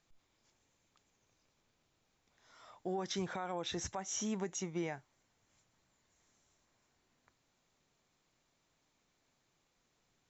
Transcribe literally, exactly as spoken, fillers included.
очень хороший спасибо тебе